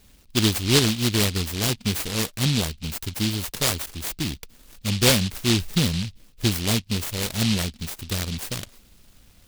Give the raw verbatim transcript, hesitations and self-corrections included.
It is really either of his likeness or unlikeness to Jesus Christ we speak, and then, through him, his likeness or unlikeness to God himself.